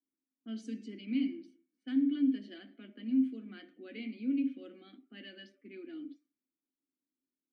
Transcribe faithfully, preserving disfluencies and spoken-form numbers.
Els suggeriments s'han plantejat per tenir un format coherent i uniforme per a descriure'ls.